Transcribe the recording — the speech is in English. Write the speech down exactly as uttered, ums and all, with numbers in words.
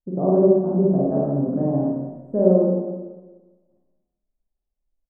is already funded by government grants. So